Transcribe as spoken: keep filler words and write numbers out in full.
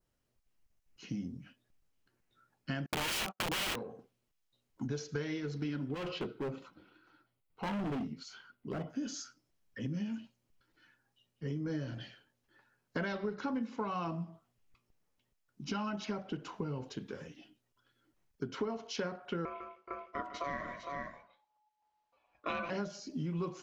king. And throughout the world, this bay is being worshipped with palm leaves like this. Amen. Amen. And as we're coming from John chapter twelve today, the twelfth chapter, as you look